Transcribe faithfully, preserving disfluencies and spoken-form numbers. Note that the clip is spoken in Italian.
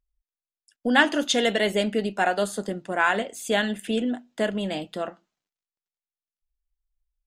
Un altro celebre esempio di paradosso temporale si ha nel film "Terminator".